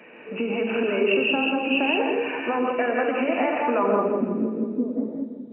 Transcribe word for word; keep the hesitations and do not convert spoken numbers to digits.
Die heeft gelezen, zou ik zeggen. Want uh, wat ik heel erg belangrijk vind.